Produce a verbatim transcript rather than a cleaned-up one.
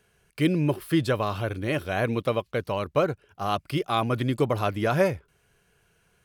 کن مخفی جواہر نے غیر متوقع طور پر آپ کی آمدنی کو بڑھا دیا ہے؟